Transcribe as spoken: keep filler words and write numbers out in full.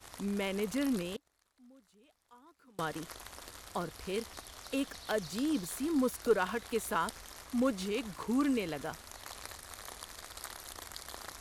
Manager نے مجھے آنکھ ماری اور پھر ایک عجیب سی مسکراہٹ کے ساتھ مجھے گھورنے لگا۔